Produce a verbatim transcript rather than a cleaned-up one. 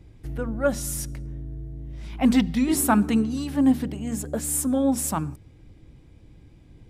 the risk, and to do something even if it is a small something.